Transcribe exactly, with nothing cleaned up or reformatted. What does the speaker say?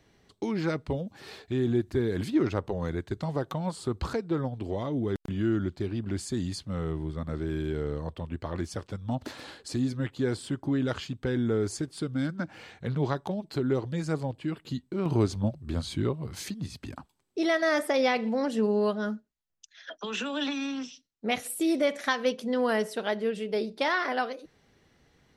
au Japon et elle était, elle vit au Japon. Elle était en vacances près de l'endroit où a eu lieu le terrible séisme. Vous en avez euh, entendu parler certainement. Séisme qui a secoué l'archipel euh, cette semaine. Elle nous raconte leur mésaventure qui, heureusement, bien sûr, finissent bien. Ilana Assayag, bonjour. Bonjour Lise. Merci d'être avec nous euh, sur Radio Judaïka. Alors,